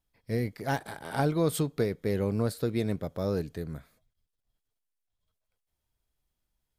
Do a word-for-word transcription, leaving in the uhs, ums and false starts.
Eh, a- a- algo supe, pero no estoy bien empapado del tema.